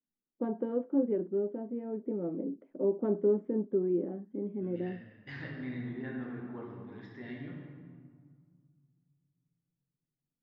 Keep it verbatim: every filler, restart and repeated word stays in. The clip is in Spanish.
¿Cuántos conciertos has ido últimamente? ¿O cuántos en tu vida en general? Mira, en mi vida no recuerdo, pero este año